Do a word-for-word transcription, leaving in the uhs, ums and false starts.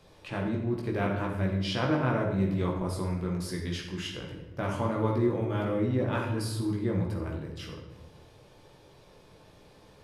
کبیر بود که در اولین شب عربی دیاپازون به موسیقیش گوش دادیم. در خانواده امرایی اهل سوریه متولد شد.